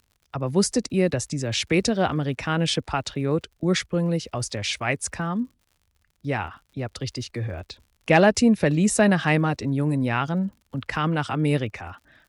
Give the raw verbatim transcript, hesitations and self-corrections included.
Aber wusstet ihr, dass dieser spätere amerikanische Patriot ursprünglich aus der Schweiz kam? Ja, ihr habt richtig gehört. Gallatin verließ seine Heimat in jungen Jahren und kam nach Amerika,